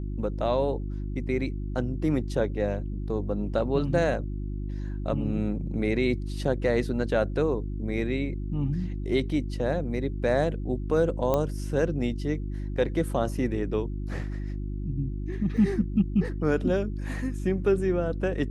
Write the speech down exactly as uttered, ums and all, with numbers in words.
बताओ कि तेरी अंतिम इच्छा क्या है। तो बंता बोलता हम्म। है, अब हम्म। मेरी इच्छा क्या है सुनना चाहते हो? मेरी हम्म। एक ही इच्छा है, मेरे पैर ऊपर और सर नीचे करके फांसी दे दो। हम्म। मतलब सिंपल सी बात है।